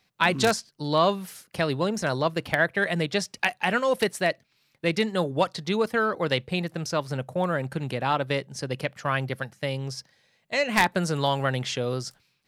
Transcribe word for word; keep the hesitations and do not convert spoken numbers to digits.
I just love Kelly Williams, and I love the character, and they just, I, I don't know if it's that they didn't know what to do with her, or they painted themselves in a corner and couldn't get out of it, and so they kept trying different things. And it happens in long-running shows.